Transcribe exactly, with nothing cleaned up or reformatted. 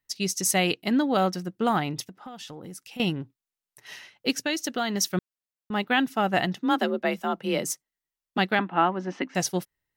used to say, in the world of the blind, the partial is king. Exposed to blindness from my grandfather and mother were both R Pers. My grandpa was a successful